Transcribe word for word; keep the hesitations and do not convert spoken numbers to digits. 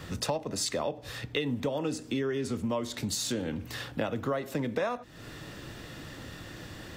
the top of the scalp in Donna's areas of most concern. Now, the great thing about